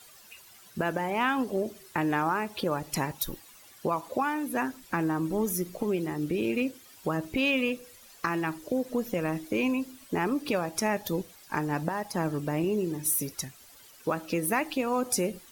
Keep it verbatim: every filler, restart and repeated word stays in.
Baba yangu ana wake watatu. Wa kwanza ana mbuzi kumi na mbili, wa pili ana kuku thelathini na mke wa tatu ana bata arobaini na sita. Wake zake wote